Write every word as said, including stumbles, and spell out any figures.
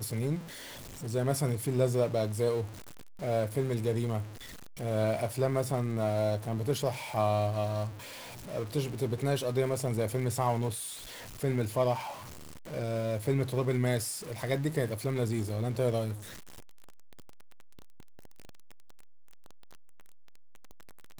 سنين، زي مثلا الفيل الازرق باجزائه، آه، فيلم الجريمه، آه، افلام مثلا آه، كانت بتشرح آه، آه، بتش- بت- بتناقش قضيه مثلا زي فيلم ساعه ونص، فيلم الفرح، آه، فيلم تراب الماس. الحاجات دي كانت افلام لذيذه، ولا انت ايه رايك؟